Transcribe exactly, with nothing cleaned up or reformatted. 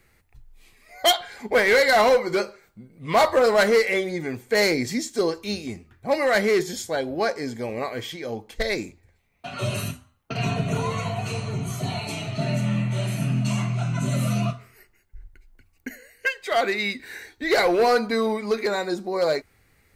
Wait, I got homie. The, my brother right here ain't even phased. He's still eating. Homie right here is just like, what is going on? Is she okay? He trying to eat. You got one dude looking at this boy like,